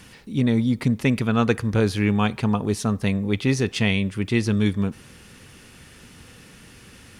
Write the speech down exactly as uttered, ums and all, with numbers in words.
You know, you can think of another composer who might come up with something which is a change, which is a movement.